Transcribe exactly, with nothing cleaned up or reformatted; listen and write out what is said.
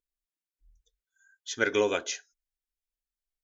Šverglovač